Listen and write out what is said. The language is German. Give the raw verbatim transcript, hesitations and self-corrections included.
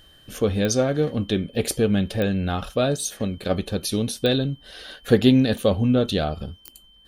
Vorhersage und dem experimentellen Nachweis von Gravitationswellen vergingen etwa hundert Jahre.